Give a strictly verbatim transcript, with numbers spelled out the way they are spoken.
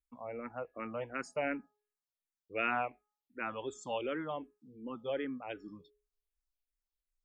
آنلاین هستن و در واقع سوالا رو ما داریم از روز